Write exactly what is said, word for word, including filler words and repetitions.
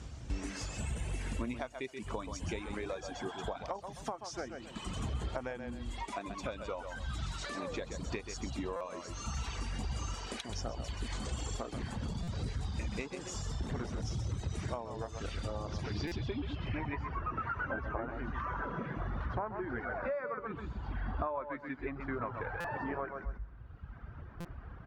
When you have fifty coins, the game realises you're a twat. Oh, for fuck's sake! And then and it turns off and ejects the disc into your eyes. What's that? It is. What is this? Oh, a rocket. Oh, that's is it two? Maybe. That's fine. So I'm losing. Yeah, I got a boost. Oh, I boosted into an object. You like?